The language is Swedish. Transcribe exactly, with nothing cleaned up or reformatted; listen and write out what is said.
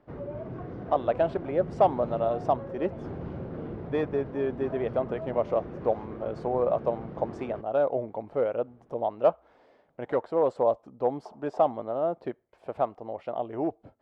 Alla kanske blev samordnare samtidigt. Det, det, det, det vet jag inte. Det kan ju vara så att de, så att de kom senare och hon kom före de andra. Men det kan också vara så att de blev samordnare typ för femton år sedan allihop.